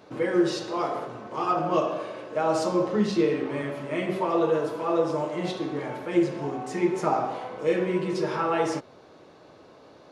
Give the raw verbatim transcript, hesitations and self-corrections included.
Very start from the bottom up. Y'all so appreciate it, man. If you ain't followed us, follow us on Instagram, Facebook, TikTok, wherever you get your highlights.